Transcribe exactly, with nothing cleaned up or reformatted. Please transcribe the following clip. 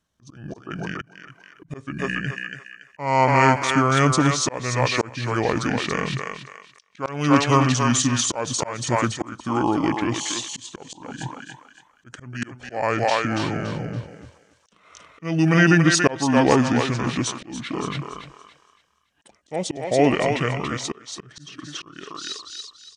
Epiphany. Um, an experience of a sudden and striking realization. Generally, the term is used to describe a scientific breakthrough or religious discovery. It can be applied to an illuminating discovery, realization, or disclosure. It's also a holiday on January sixth.